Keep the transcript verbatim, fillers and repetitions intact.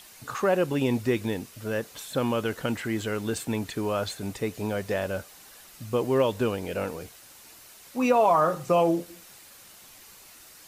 incredibly indignant that some other countries are listening to us and taking our data, but we're all doing it, aren't we? We are, though